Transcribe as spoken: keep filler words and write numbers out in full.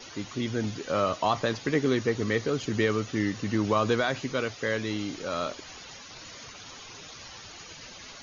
the Cleveland uh, offense, particularly Baker Mayfield, should be able to to do well. They've actually got a fairly uh,